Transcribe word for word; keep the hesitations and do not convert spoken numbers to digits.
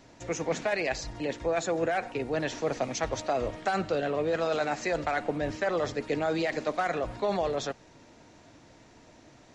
presupuestarias, y les puedo asegurar que buen esfuerzo nos ha costado, tanto en el Gobierno de la Nación para convencerlos de que no había que tocarlo, como los